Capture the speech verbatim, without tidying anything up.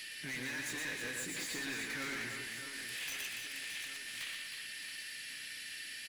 I mean, that's it. That's the extent of the coding.